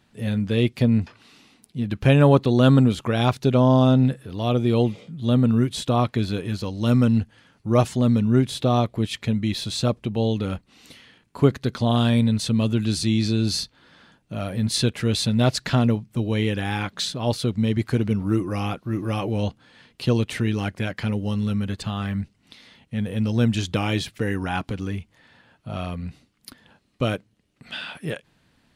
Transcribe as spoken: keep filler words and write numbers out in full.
and they can, you know, depending on what the lemon was grafted on, a lot of the old lemon rootstock is a, is a lemon, rough lemon rootstock, which can be susceptible to quick decline and some other diseases uh, in citrus, and that's kind of the way it acts. Also, maybe could have been root rot. Root rot will kill a tree like that, kind of one limb at a time, and, and the limb just dies very rapidly. Um, but yeah,